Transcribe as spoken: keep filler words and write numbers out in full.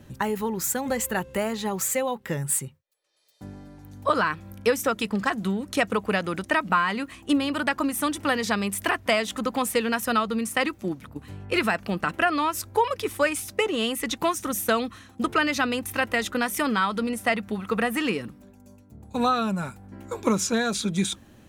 A evolução da estratégia ao seu alcance. Olá, eu estou aqui com o Cadu, que é procurador do Trabalho e membro da Comissão de Planejamento Estratégico do Conselho Nacional do Ministério Público. Ele vai contar para nós como que foi a experiência de construção do Planejamento Estratégico Nacional do Ministério Público Brasileiro. Olá, Ana. É um processo de